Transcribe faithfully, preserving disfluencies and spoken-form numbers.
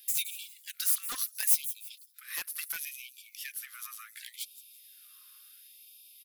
Das ist noch besser. Hätte es nicht besser, ich hätte es nicht besser sagen können.